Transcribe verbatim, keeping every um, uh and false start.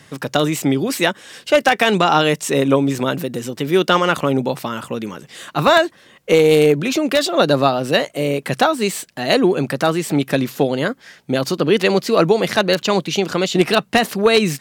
קטרזיס מרוסיה, שהייתה כאן בארץ לא מזמן, ודזרט הביאו אותם, אנחנו היינו בהופעה, אנחנו לא יודעים מה זה. אבל, בלי שום קשר לדבר הזה, קטרזיס, האלו הם קטרזיס מקליפורניה, מארצות הברית, והם הוציאו אלבום אחד ב-אלף תשע מאות תשעים וחמש, שנקרא Pathways